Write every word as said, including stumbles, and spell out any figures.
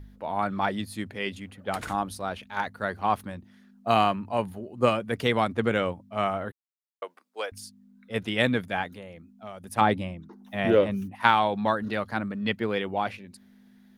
on my YouTube page, youtube.com slash at Craig Hoffman, um, of the, the Kayvon Thibodeau uh, blitz at the end of that game, uh, the tie game, and, yeah. and how Martindale kind of manipulated Washington